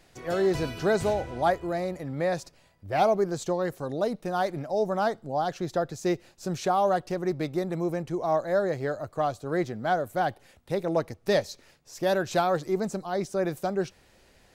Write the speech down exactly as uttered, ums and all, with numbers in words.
Areas of drizzle, light rain and mist. That'll be the story for late tonight and overnight. We'll actually start to see some shower activity begin to move into our area here across the region. Matter of fact, take a look at this. Scattered showers, even some isolated thunderstorms.